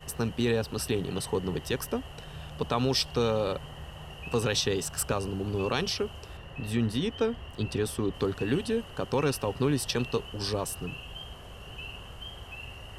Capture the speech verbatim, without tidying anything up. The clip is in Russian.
с переосмыслением исходного текста, потому что, возвращаясь к сказанному мною раньше, дзюндиита интересуют только люди, которые столкнулись с чем-то ужасным.